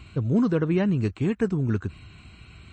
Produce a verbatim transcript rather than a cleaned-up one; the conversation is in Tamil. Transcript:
மூணு தடவையா நீங்க கேட்டது உங்களுக்கு